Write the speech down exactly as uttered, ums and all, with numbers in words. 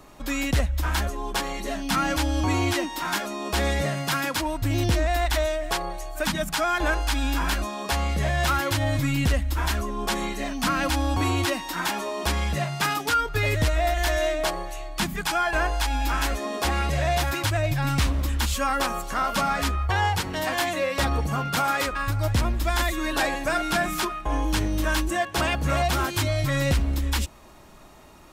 Be there. I will be there. I will be there. I will be there. I will be there. So just call on me. I will be there. I will be there. I will be there. I will be there. I will be there. I will be there. If you call on me, I will be there. Baby, baby, insurance cover you. Every day I go pamper you. I go pamper you like pepper soup. Can't take my property.